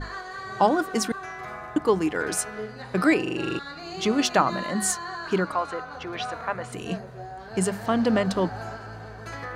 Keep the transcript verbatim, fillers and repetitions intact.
All of Israel's political leaders agree Jewish dominance, Peter calls it Jewish supremacy, is a fundamental